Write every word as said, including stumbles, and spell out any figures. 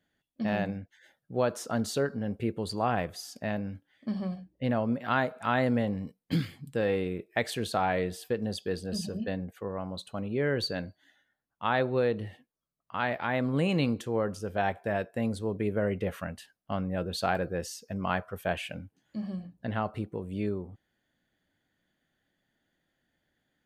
mm-hmm. and what's uncertain in people's lives. And, mm-hmm. you know, I, I am in the exercise fitness business, mm-hmm. have been for almost twenty years. And I would, I, I am leaning towards the fact that things will be very different on the other side of this in my profession, mm-hmm. and how people view